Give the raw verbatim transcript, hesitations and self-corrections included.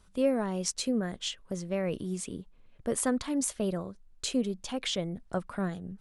Theorize too much was very easy, but sometimes fatal to detection of crime.